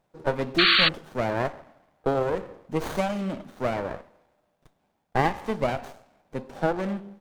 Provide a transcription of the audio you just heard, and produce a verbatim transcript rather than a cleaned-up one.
of a different flower or the same flower. After that, the pollen